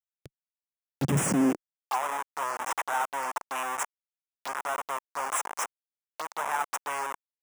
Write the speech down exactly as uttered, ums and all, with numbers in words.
to see all your friends traveling to these incredible places. And perhaps then